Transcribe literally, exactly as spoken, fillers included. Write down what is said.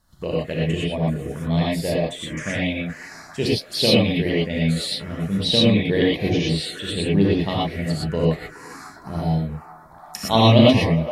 book that I just wonderful. From mindset to training, just so many great things from so many great coaches. Just a really comprehensive book um, on mentoring.